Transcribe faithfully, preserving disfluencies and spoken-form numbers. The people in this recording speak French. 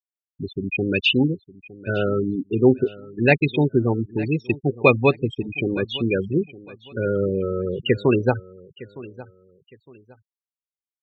des solutions de matching. Euh, et donc, la question que j'ai envie de poser, c'est pourquoi votre solution de matching à vous, euh, quels sont les arts, quels sont les arts, quels sont les arts